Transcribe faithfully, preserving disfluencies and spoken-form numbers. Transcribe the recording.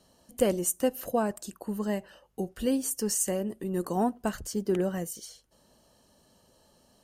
C'étaient les steppes froides qui couvraient au Pléistocène une grande partie de l'Eurasie.